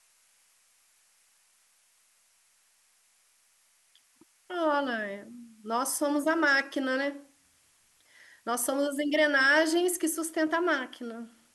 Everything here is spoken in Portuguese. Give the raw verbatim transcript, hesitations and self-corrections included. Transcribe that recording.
Olha, nós somos a máquina, né? Nós somos as engrenagens que sustentam a máquina.